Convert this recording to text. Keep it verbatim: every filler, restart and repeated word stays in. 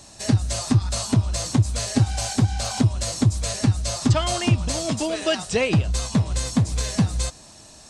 Tony Boom Boom Badea.